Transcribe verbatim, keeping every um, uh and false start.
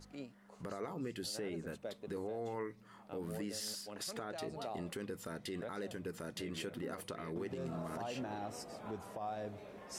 But allow me to say that the whole of this started in twenty thirteen, early twenty thirteen, shortly after our wedding in March. Five masks with five